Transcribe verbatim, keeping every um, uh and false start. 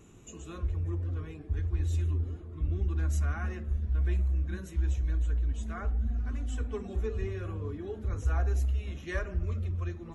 Suzano, que é um grupo também reconhecido no mundo nessa área, também com grandes investimentos aqui no estado, além do setor moveleiro e outras áreas que geram muito emprego no